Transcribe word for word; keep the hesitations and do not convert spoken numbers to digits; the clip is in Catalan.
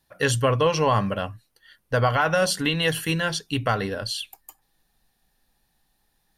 És verdós o ambre, de vegades línies fines i pàl·lides.